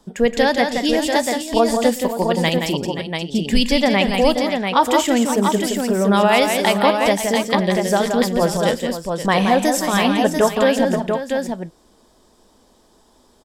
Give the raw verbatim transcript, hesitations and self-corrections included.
Twitter that he has tested positive for COVID nineteen. He tweeted, and I quote, "After showing symptoms of coronavirus, I got tested and the result was positive. My health is fine, but doctors have a